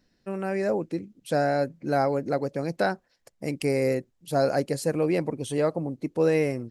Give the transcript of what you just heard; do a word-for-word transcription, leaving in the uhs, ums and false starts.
una vida útil. O sea, la, la cuestión está en que, o sea, hay que hacerlo bien porque eso lleva como un tipo de,